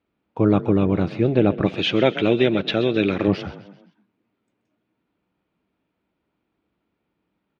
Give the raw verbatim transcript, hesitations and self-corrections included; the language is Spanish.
Con la colaboración de la profesora Claudia Machado de la Rosa.